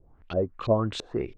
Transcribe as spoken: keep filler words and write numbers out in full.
I can't say.